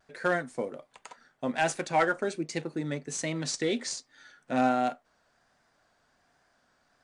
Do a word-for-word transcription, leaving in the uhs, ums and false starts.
the current photo. Um, as photographers, we typically make the same mistakes. Uh,